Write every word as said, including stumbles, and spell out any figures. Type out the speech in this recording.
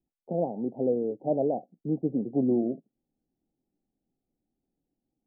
ข้างหลังมีทะเลแค่นั้นแหละนี่คือสิ่งที่กูรู้